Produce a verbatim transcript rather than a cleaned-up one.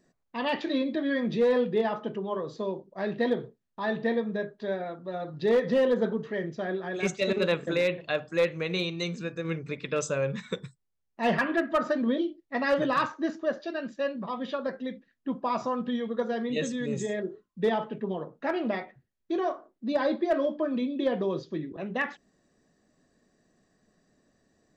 I'm actually interviewing J L day after tomorrow, so I'll tell him. I'll tell him that uh, uh, J L is a good friend. So I'll. I'll Please tell him that I've played. I've played many innings with him in Cricket oh seven. I one hundred percent will, and I will ask this question and send Bhavisha the clip to pass on to you, because I'm interviewing yes, J L day after tomorrow. Coming back, you know, the I P L opened India doors for you, and that's